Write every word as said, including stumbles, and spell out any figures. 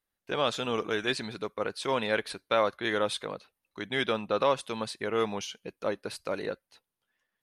Tema sõnul olid esimesed operatsioonijärgsed päevad kõige raskemad, kuid nüüd on ta taastumas ja rõõmus, et aitas Talijat.